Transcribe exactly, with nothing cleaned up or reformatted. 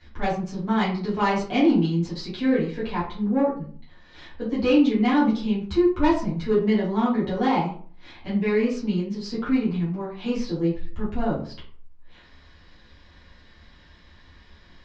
presence of mind to devise any means of security for Captain Wharton; but the danger now became too pressing to admit of longer delay, and various means of secreting him were hastily proposed.